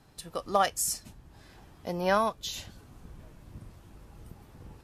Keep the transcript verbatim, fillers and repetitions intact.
So we've got lights in the arch.